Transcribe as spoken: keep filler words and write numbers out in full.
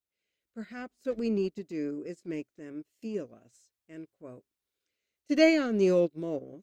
Perhaps what we need to do is make them feel us, end quote. Today on The Old Mole,